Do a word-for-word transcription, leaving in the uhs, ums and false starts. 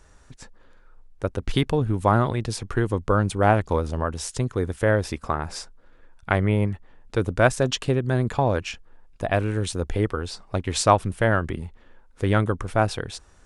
that the people who violently disapprove of Burns' radicalism are distinctly the Pharisee class. I mean, they're the best educated men in college, the editors of the papers, like yourself and Ferrenby, the younger professors.